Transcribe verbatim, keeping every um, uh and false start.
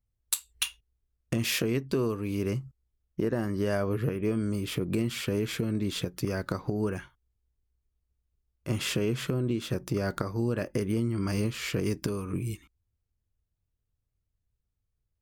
Eshusho eyetoreire y'erangi ya bujwa eri omu maisho g'eshusho y'eshonda ishatu ya kahuura. Eshusho y'eshonda ishatu ya kahuura eri enyima y'eshusho eyetoreire.